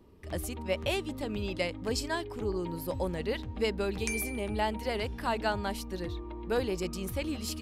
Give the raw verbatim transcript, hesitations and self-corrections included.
asit ve E vitaminiyle vajinal kuruluğunuzu onarır ve bölgenizi nemlendirerek kayganlaştırır. Böylece cinsel ilişki